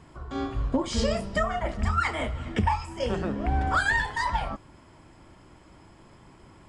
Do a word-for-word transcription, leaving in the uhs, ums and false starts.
Oh, she's doing it, doing it! Casey! Oh, I love it!